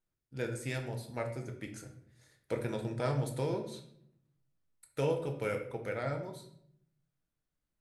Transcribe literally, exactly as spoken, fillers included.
Le decíamos martes de pizza, porque nos juntábamos todos, todos cooper- cooperábamos